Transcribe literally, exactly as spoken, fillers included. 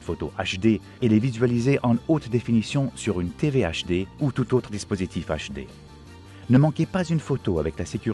photo H D et les visualiser en haute définition sur une T V H D ou tout autre dispositif H D. Ne manquez pas une photo avec la sécurité